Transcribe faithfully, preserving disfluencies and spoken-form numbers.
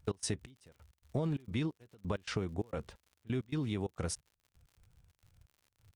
Питер. Он любил этот большой город, любил его красоту.